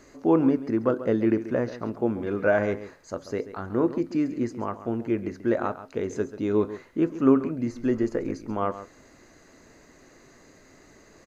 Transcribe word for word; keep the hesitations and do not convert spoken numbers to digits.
Smartphone में triple LED flash हमको मिल रहा है। सबसे अनोखी चीज स्मार्टफोन की डिस्प्ले आप कह सकती हो। एक फ्लोटिंग डिस्प्ले जैसा स्मार्ट